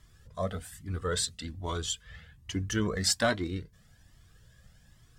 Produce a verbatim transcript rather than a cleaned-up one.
out of university was to do a study